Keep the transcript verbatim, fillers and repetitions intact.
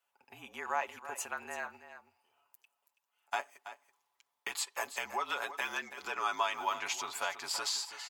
He, you're right, he puts it on them. I, I, it's, and, and, whether, and then, then my mind wanders to the fact, is this,